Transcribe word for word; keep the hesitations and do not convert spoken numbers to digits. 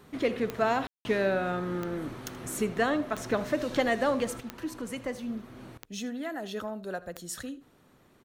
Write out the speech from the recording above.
Quelque part que euh, c'est dingue parce qu'en fait au Canada on gaspille plus qu'aux États-Unis. Julia, la gérante de la pâtisserie,